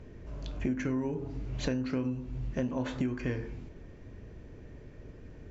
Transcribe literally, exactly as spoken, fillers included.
Futuro Centrum and Osteocare